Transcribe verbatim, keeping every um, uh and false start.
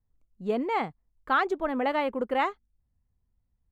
என்ன காஞ்சு போன மிளகாய குடுக்குற?